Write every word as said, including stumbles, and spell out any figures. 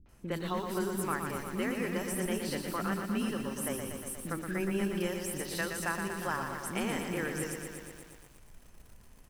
Then Whole Foods Market. They're your destination for unbeatable savings, from premium gifts to show-stopping flowers and irresistible